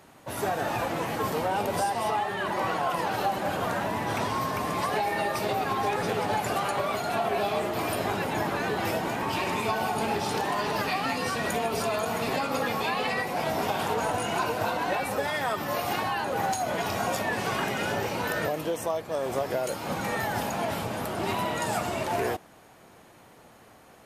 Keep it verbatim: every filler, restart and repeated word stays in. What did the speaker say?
Center. Just around the backside of the Yes, ma'am. One just like hers. I got it.